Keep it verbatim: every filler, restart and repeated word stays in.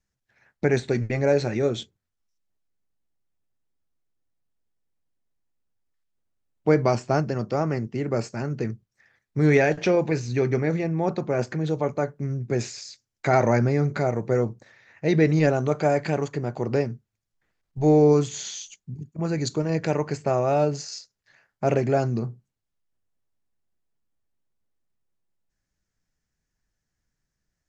Pero estoy bien, gracias a Dios. Pues bastante, no te voy a mentir, bastante. Me hubiera hecho, pues yo, yo me fui en moto, pero es que me hizo falta, mm, pues, carro, ahí medio en carro, pero, hey, venía hablando acá de carros que me acordé. Vos, ¿cómo seguís con ese carro que estabas arreglando?